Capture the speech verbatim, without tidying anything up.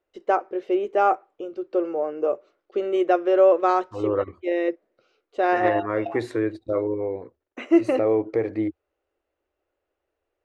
città preferita in tutto il mondo, quindi davvero vacci Allora, perché cioè eh, ma in questo io ti stavo, ti stavo per dire.